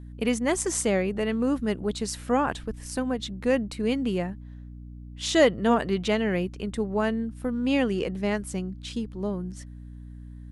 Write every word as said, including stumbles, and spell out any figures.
It is necessary that a movement which is fraught with so much good to India should not degenerate into one for merely advancing cheap loans.